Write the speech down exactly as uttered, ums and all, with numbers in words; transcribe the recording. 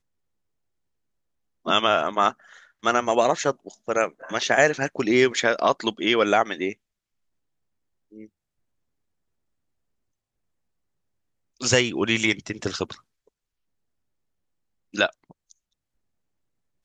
ما ما ما, ما انا ما بعرفش اطبخ، فانا مش عارف هاكل ايه، مش عارف اطلب ايه ولا اعمل ايه. مم. زي قولي لي انت انت الخبره. لا.